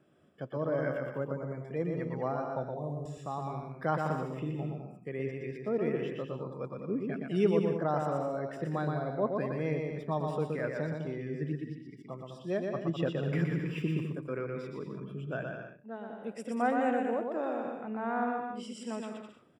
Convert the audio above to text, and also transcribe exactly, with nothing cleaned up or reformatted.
которая в какой-то момент времени была, по-моему, самым кассовым фильмом в корейской истории, или что-то вот в этом духе. И вот как раз «Экстремальная работа» имеет весьма высокие оценки зрителей, в том числе, в отличие от многих фильмов, которые мы сегодня обсуждали. Да, «Экстремальная работа», она действительно очень